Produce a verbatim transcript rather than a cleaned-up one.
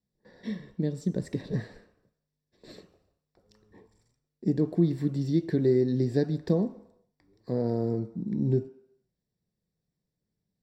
Merci Pascal. Et donc oui, vous disiez que les, les habitants euh, ne